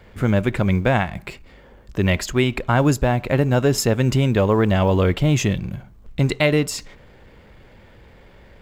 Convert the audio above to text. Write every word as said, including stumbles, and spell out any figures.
from ever coming back. The next week, I was back at another seventeen dollars an hour location. And edit.